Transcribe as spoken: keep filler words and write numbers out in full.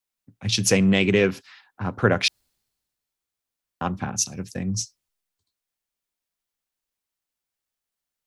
I should say, negative uh, production on fat side of things.